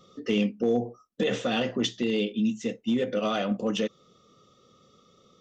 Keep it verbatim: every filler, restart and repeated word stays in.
tempo per fare queste iniziative, però è un progetto